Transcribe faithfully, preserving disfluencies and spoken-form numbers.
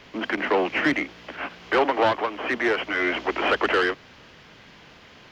Control Treaty. Bill McLaughlin, C B S News, with the Secretary of